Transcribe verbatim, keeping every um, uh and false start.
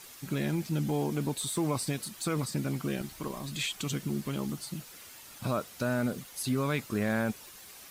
klient, nebo, nebo co jsou vlastně, co, co je vlastně ten klient pro vás, když to řeknu úplně obecně? Hele, ten cílový klient